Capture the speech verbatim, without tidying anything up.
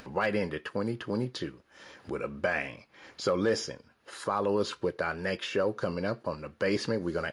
right into twenty twenty-two with a bang. So listen, follow us with our next show coming up on The Basement. We're going to